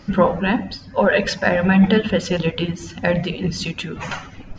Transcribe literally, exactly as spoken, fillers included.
programs or experimental facilities at the institute.